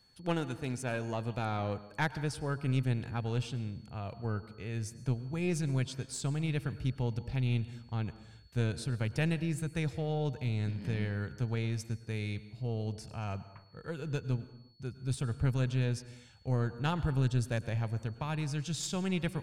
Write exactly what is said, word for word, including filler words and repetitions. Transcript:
One of the things that I love about activist work and even abolition uh, work is the ways in which that so many different people, depending on the sort of identities that they hold and their the ways that they hold, uh, or the, the, the, the sort of privileges or non-privileges that they have with their bodies, there's just so many different